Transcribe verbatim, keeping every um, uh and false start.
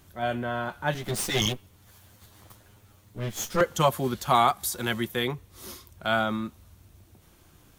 And uh, as you can see, we've stripped off all the tarps and everything. Um,